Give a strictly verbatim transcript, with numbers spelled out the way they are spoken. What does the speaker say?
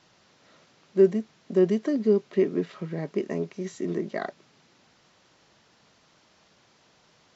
the, the little girl played with her rabbit and geese in the yard